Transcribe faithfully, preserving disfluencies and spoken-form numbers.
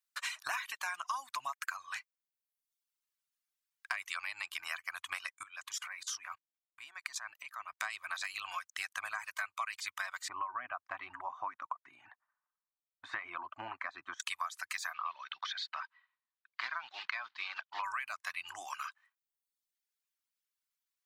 Lähdetään automatkalle. Äiti on ennenkin järkännyt meille yllätysreissuja. Viime kesän ekana päivänä se ilmoitti, että me lähdetään pariksi päiväksi Loretta-tädin luo hoitokotiin. Se ei ollut mun käsitys kivasta kesän aloituksesta. Kerran kun käytiin Loretta-tädin luona,